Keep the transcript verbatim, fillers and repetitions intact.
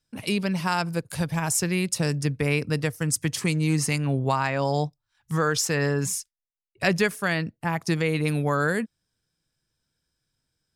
even have the capacity to debate the difference between using while versus a different activating word.